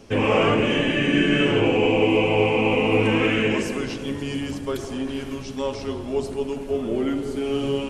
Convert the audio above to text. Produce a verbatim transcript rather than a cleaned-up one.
О свышнем мире и спасении душ наших Господу помолимся.